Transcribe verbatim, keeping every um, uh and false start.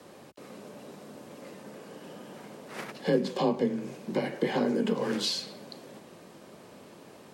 Heads popping back behind the doors.